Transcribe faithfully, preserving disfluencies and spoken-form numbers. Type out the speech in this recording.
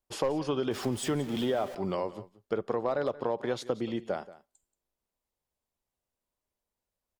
fa uso delle funzioni di Lyapunov per provare la propria stabilità.